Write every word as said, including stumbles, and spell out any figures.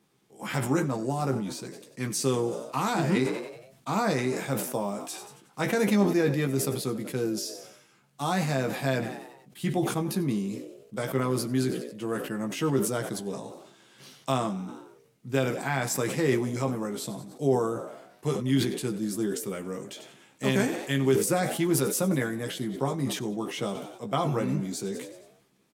have written a lot of music. And so I, mm-hmm. I have thought, I kind of came up with the idea of this episode because I have had people come to me back when I was a music director, and I'm sure with Zach as well, um, that have asked, like, hey, will you help me write a song? Or put music to these lyrics that I wrote. And, okay. and with Zach, he was at seminary and actually brought me to a workshop about mm-hmm. writing music.